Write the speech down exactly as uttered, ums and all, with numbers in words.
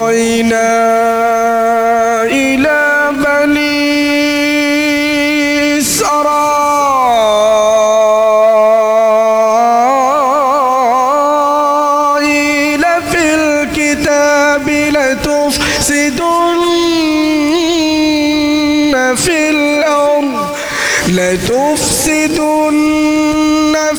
إلى بني إسرائيل في الكتاب لتفسدن في الأرض لتفسدن